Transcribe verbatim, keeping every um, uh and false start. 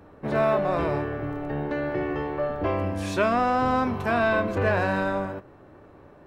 I'm up and sometimes down.